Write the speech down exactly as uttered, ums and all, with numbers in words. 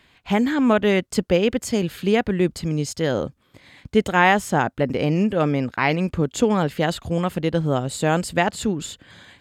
Han har måttet tilbagebetale flere beløb til ministeriet. Det drejer sig blandt andet om en regning på to hundrede og halvfjerds kroner for det, der hedder Sørens værtshus.